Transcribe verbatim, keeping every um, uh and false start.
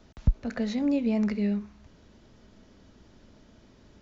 покажи мне венгрию